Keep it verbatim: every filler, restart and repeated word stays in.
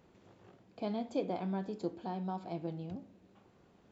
can I take the M R T to Plymouth Avenue